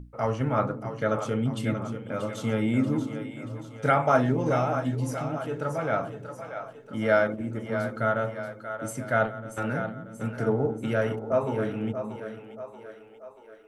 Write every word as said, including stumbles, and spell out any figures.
algemada, porque ela tinha mentido. Ela tinha ido, trabalhou lá e disse que não tinha trabalhado. E aí depois o cara, esse cara, né, entrou e aí falou, ele me